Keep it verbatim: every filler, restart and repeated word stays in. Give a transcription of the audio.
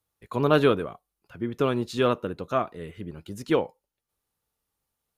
このラジオでは旅人の日常だったりとか、えー、日々の気づきを